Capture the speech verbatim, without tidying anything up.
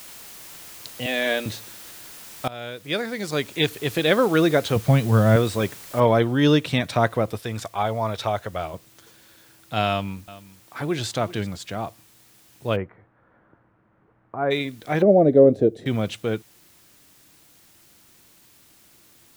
And uh, the other thing is, like, if, if it ever really got to a point where I was like, oh, I really can't talk about the things I want to talk about, um, um, I would just stop doing this job. Like, I I don't want to go into it too much, but